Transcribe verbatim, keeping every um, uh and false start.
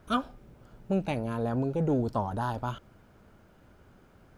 เอ้ามึงแต่งงานแล้วมึงก็ดูต่อได้ปะ